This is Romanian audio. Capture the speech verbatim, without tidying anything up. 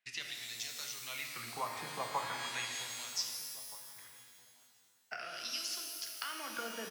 Poziția privilegiată a jurnalistului cu acces la foarte multă informație. Eu sunt, am o doză